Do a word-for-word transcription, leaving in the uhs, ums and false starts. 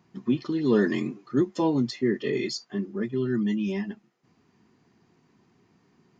Weekly learning, group volunteer days, and regular Minianim.